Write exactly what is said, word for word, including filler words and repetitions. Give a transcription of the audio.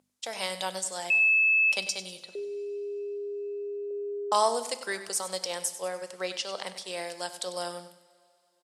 Her hand on his leg, continued to... All of the group was on the dance floor with Rachel and Pierre left alone.